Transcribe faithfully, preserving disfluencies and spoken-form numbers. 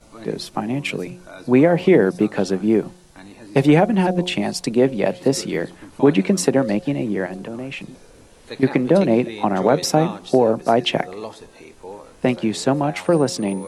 perspectives financially. We are here because of you. If you haven't had the chance to give yet this year, would you consider making a year-end donation? You can donate on our website or by check. Thank you so much for listening.